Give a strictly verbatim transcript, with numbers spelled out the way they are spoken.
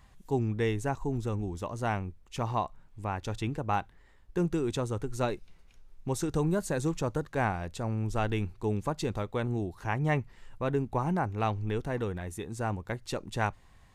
cùng đề ra khung giờ ngủ rõ ràng cho họ và cho chính cả bạn. Tương tự cho giờ thức dậy. Một sự thống nhất sẽ giúp cho tất cả trong gia đình cùng phát triển thói quen ngủ khá nhanh và đừng quá nản lòng nếu thay đổi này diễn ra một cách chậm chạp.